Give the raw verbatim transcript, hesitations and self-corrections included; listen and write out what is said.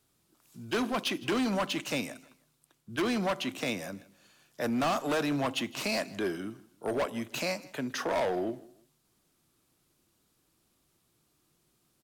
do what you, doing what you can, doing what you can, and not letting what you can't do or what you can't control